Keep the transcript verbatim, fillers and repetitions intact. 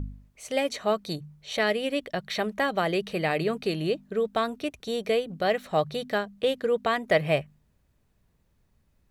Sledge hockey शारीरिक अक्षमता वाले खिलाड़ियों के लिए रूपांकित की गई बर्फ हॉकी का एक रूपांतर है।